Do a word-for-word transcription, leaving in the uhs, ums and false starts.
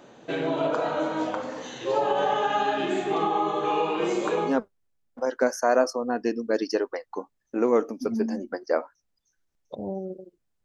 भर का सारा सोना दे दूंगा रिजर्व बैंक को, लो और तुम सबसे धनी बन जाओ।